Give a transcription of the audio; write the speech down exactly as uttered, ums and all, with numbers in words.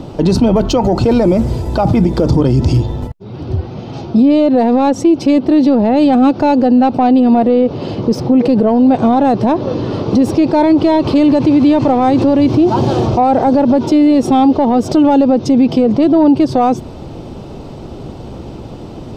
जिसमें बच्चों को खेलने में काफ़ी दिक्कत हो रही थी। ये रहवासी क्षेत्र जो है, यहाँ का गंदा पानी हमारे स्कूल के ग्राउंड में आ रहा था, जिसके कारण क्या खेल गतिविधियाँ प्रभावित हो रही थी। और अगर बच्चे शाम को हॉस्टल वाले बच्चे भी खेलते तो उनके स्वास्थ्य